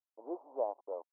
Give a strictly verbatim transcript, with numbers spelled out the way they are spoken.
This is Astro.